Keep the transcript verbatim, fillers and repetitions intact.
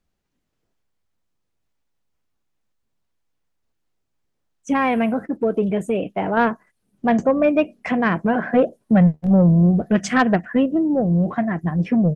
ใช่มันก็คือโปรตีนเกษตรแต่ว่ามันก็ไม่ได้ขนาดว่าเฮ้ยเหมือนหมูรสชาติแบบเฮ้ยนี่หมูขนาดนั้นคือหมู